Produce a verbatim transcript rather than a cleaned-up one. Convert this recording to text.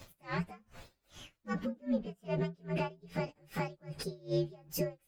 ma appunto mi piacerebbe anche magari di fare, fare qualche viaggio